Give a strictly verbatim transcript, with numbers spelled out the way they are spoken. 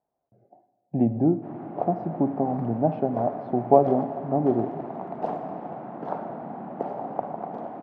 Les deux principaux temples de Nashana sont voisins l'un de l'autre.